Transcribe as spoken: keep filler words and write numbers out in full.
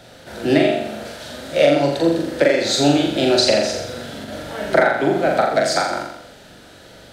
nem é motudo presume inocência. Praduga tak bersama.